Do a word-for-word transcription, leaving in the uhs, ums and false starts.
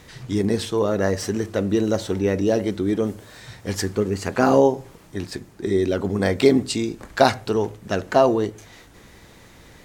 Y en eso agradecerles también la solidaridad que tuvieron el sector de Chacao, el, eh, la comuna de Kemchi, Castro, Dalcahue,